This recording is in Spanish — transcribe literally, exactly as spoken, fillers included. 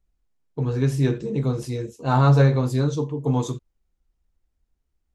Como es que si yo tiene conciencia. Ajá, o sea, que consideran su, como su